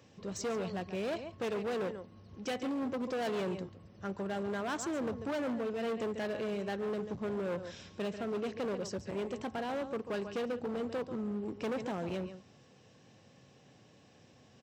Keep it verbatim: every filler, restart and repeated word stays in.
La situación es la que es, pero bueno, ya tienen un poquito de aliento. Han cobrado una base donde pueden volver a intentar eh, darle un empujón nuevo. Pero hay familias que no, que su expediente está parado por cualquier documento mmm, que no estaba bien.